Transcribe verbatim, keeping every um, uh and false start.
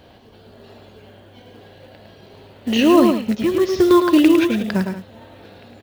Джой, где мой сынок Илюшенька?